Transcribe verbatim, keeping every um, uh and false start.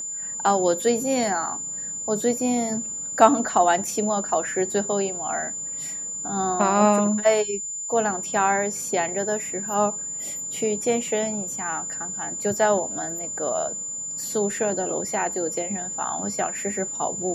啊，我最近啊，我最近刚考完期末考试最后一门儿，嗯，准啊，备过两天儿闲着的时候去健身一下看看。就在我们那个宿舍的楼下就有健身房，我想试试跑步。